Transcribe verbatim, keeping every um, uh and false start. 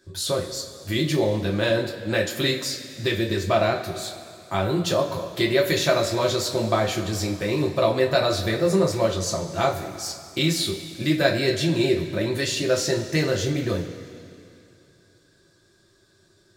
Opções: vídeo on demand, Netflix, D V Ds baratos. A Antioco queria fechar as lojas com baixo desempenho para aumentar as vendas nas lojas saudáveis. Isso lhe daria dinheiro para investir a centenas de milhões.